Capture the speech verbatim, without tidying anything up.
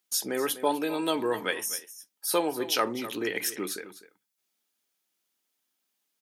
may respond in a number of ways, some of which are mutually exclusive.